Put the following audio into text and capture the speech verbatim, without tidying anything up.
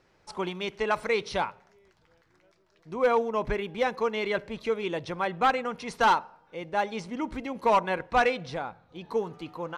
Ascoli mette la freccia. due a uno per i bianconeri al Picchio Village, ma il Bari non ci sta e dagli sviluppi di un corner pareggia i conti con